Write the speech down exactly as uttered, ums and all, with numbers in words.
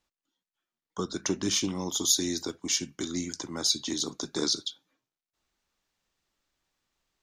But the tradition also says that we should believe the messages of the desert.